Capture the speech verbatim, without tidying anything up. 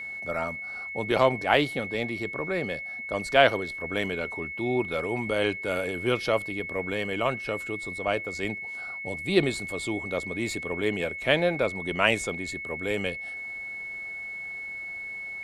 Raum. Und wir haben gleiche und ähnliche Probleme. Ganz gleich, ob es Probleme der Kultur, der Umwelt, der wirtschaftliche Probleme, Landschaftsschutz und so weiter sind. Und wir müssen versuchen, dass wir diese Probleme erkennen, dass wir gemeinsam diese Probleme